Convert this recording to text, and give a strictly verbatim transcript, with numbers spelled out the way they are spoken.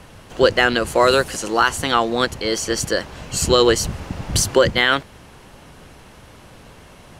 split down no farther, because the last thing I want is this to slowly split down.